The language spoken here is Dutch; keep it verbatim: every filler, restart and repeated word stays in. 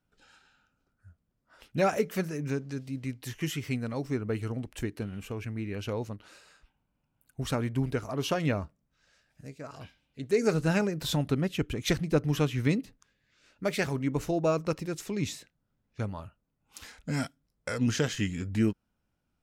Ja, ik vind de, de, die, die discussie ging dan ook weer een beetje rond op Twitter en social media zo van hoe zou die doen tegen Adesanya? En ik, ja, ik denk dat het een hele interessante matchup is. Ik zeg niet dat Mousasi wint, maar ik zeg ook niet bijvoorbeeld dat hij dat verliest. Zeg maar. Ja, uh, Mousasi dealt